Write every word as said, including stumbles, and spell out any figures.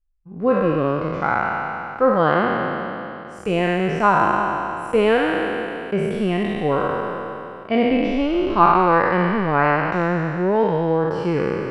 would be willing to try. For one, spam musai. Spam is canned pork, and it became popular in Hawaii during World War Two.